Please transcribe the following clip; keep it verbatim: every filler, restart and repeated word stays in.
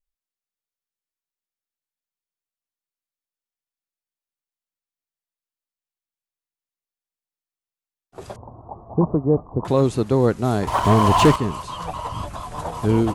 Who forgets to close the door at night on the chickens? Who